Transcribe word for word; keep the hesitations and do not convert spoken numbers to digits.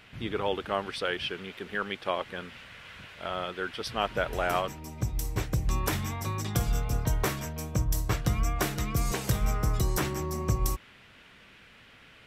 You could hold a conversation. You can hear me talking. Uh, they're just not that loud.